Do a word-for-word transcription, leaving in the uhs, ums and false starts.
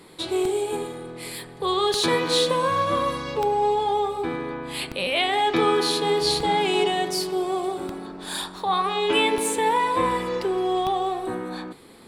不是沉默，也不是谁的错，谎言再多